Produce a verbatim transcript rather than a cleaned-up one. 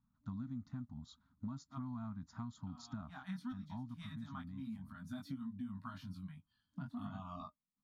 The living temples must throw out its household uh, stuff. Yeah, it's really just all the kids and my comedian friends. That's who do impressions of me. That's all right. Uh,